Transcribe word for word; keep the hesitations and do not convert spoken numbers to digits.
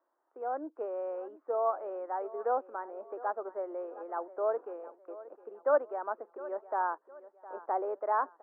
que hizo eh, David Grossman, en este caso, que es el, el autor, que, que es escritor y que además escribió esta esta letra,